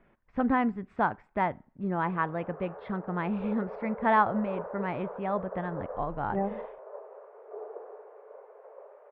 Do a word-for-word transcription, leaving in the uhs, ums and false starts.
sometimes it sucks that, you know, I had like a big chunk of my hamstring cut out and made for my A C L, but then I'm like, oh God. Yeah.